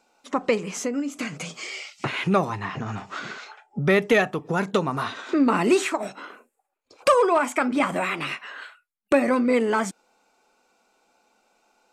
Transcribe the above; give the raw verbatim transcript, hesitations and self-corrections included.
Papeles en un instante. No, Ana, no, no. Vete a tu cuarto, mamá. Mal hijo. Tú lo has cambiado, Ana. Pero me las...